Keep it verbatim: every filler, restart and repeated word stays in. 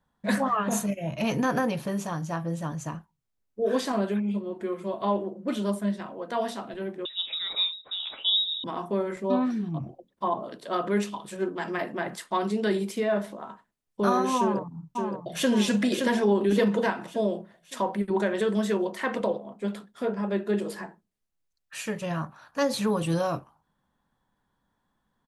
哇塞，哎，那那你分享一下，分享一下。我我想的就是什么，比如说，哦，我不值得分享我，但我想的就是，比如嘛，或者说，呃，嗯，炒呃不是炒，就是买买买黄金的 E T F 啊，或者是哦，甚至是币，但是我有点不敢碰炒币，我感觉这个东西我太不懂了，就特特别怕被割韭菜。是这样。但其实我觉得。